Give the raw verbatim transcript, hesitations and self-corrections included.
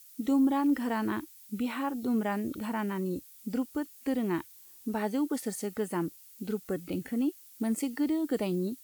दुमरान घराना बिहार दुमरान घरानानि ध्रुपद दोरोङा बाजौ बोसोरसो गोजाम ध्रुपद देंखोनि मोनसे गोदो गोदायनि